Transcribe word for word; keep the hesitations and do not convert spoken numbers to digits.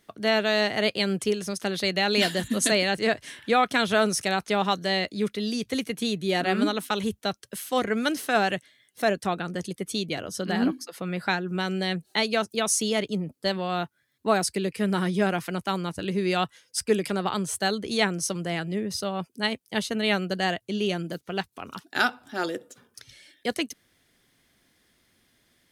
Där är det en till som ställer sig i det ledet och säger att jag, jag kanske önskar att jag hade gjort det lite lite tidigare mm. men i alla fall hittat formen för företagandet lite tidigare och så där mm. också för mig själv. Men eh, jag, jag ser inte vad, vad jag skulle kunna göra för något annat eller hur jag skulle kunna vara anställd igen som det är nu. Så nej, jag känner igen det där leendet på läpparna. Ja, härligt. Jag tänkte